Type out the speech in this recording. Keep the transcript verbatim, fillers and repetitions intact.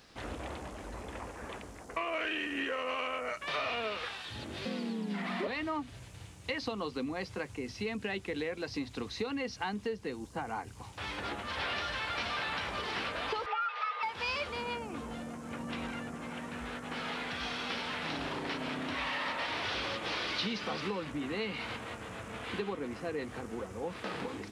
Bueno, eso nos demuestra que siempre hay que leer las instrucciones antes de usar algo. Chispas, lo olvidé. Debo revisar el carburador.